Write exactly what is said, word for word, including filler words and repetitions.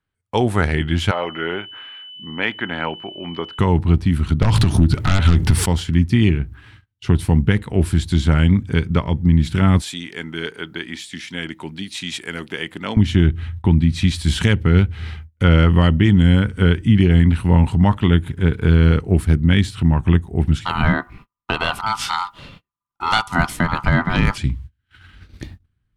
overheden zouden mee kunnen helpen om dat coöperatieve gedachtegoed eigenlijk te faciliteren. Een soort van back-office te zijn, de administratie en de, de institutionele condities en ook de economische condities te scheppen, uh, waarbinnen uh, iedereen gewoon gemakkelijk, uh, uh, of het meest gemakkelijk, of misschien... Maar de definitie, netwerkverder.